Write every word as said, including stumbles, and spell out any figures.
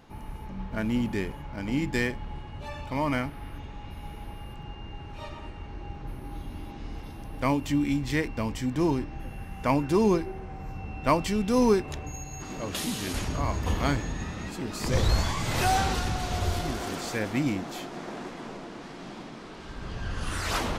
I need that. I need that. Come on now. Don't you eject. Don't you do it. Don't do it. Don't you do it. Oh, she just, oh, man. She was sad. She was a savage.